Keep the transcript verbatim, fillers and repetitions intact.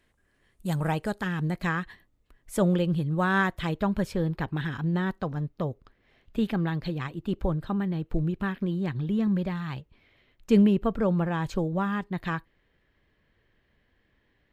อย่างไรก็ตามนะคะทรงเล็งเห็นว่าไทยต้องเผชิญกับมหาอำนาจตะวันตกที่กำลังขยายอิทธิพลเข้ามาในภูมิภาคนี้อย่างเลี่ยงไม่ได้จึงมีพระบรมราโชวาทนะคะ